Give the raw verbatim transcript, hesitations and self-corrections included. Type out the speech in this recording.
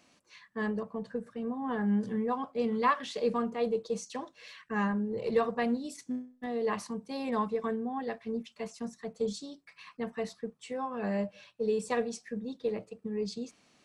Euh, donc, on trouve vraiment un, un, long, un large éventail de questions. Euh, l'urbanisme, la santé, l'environnement, la planification stratégique, l'infrastructure, euh, les services publics et la technologie.